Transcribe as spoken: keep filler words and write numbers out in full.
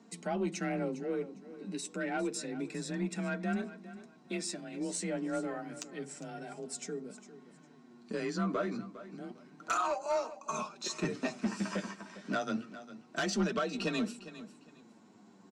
He's probably trying to avoid the spray, I would say, because anytime I've done it, instantly. We'll see on your other arm if, if uh, that holds true. But yeah, he's not biting. No. Oh, oh, oh, just kidding. Nothing. Actually, when they bite, you can't even...